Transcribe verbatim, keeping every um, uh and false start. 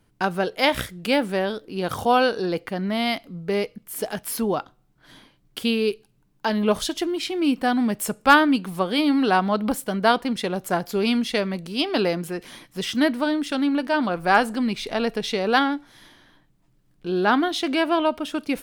אבל איך גבר יכול לקנא בצעצוע? כי אני לא חושבת שמישהי מאיתנו מצפה מגברים לעמוד בסטנדרטים של הצעצועים שהם מגיעים אליהם. זה, זה שני דברים שונים לגמרי. ואז גם נשאלת השאלה, למה שגבר לא פשוט